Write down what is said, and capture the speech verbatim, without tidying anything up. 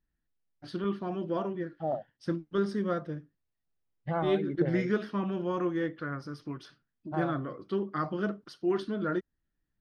Natural form of war हो गया। हाँ सिंपल सी बात है, हाँ ये एक तो है ही। लीगल फॉर्म ऑफ वॉर हो गया एक तरह से स्पोर्ट्स, है ना। हाँ तो आप अगर स्पोर्ट्स में लड़े